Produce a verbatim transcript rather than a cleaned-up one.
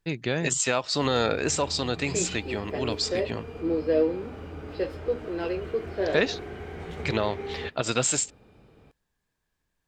Hey, geil. Ist ja auch so eine, ist auch so eine Příští Dingsregion, stanice Urlaubsregion. Muzeum, přestup na linku C. Echt? Genau. Also das ist